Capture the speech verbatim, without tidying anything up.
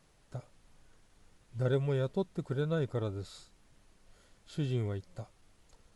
だ。誰も雇ってくれないからです。主人は言った。